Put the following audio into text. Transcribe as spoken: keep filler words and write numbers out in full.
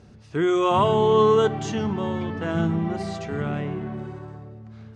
Through all the tumult and the strife,